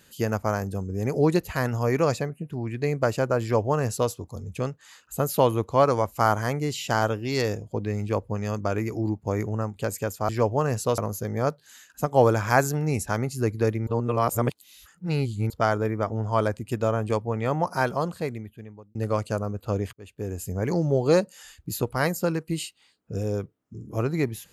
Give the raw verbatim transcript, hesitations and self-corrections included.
که یه نفر انجام بده. یعنی اوج تنهایی رو قشنگ میتونی تو وجود این بشر در ژاپن احساس بکنی، چون اصلا سازوکار و فرهنگ شرقی خود این ژاپنی‌ها برای اروپایی، اونم کسی که از فرهنگ ژاپن احساس فرانسه میاد، اصلا قابل هضم نیست. همین چیزایی که داریم اون اصلا نیست برداری و اون حالتی که دارن ژاپنی‌ها، ما الان خیلی میتونیم با نگاه کردن به تاریخ بهش برسیم، ولی اون موقع بیست و پنج سال پیش آره دیگه